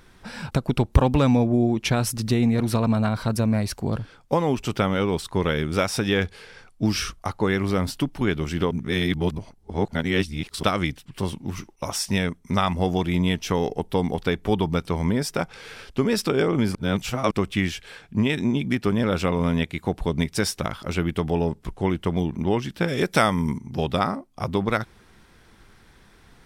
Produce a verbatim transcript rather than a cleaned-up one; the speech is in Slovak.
Takúto problémovú časť dejín Jeruzalema nachádzame aj skôr. Ono už to tam je dosť skorej. V zásade už ako Jeruzalém vstupuje do židovej stavy, to už vlastne nám hovorí niečo o tom, o tej podobe toho miesta. To miesto je veľmi zaujímavé, totiž nie, nikdy to neležalo na nejakých obchodných cestách a že by to bolo kvôli tomu dôležité. Je tam voda a dobrá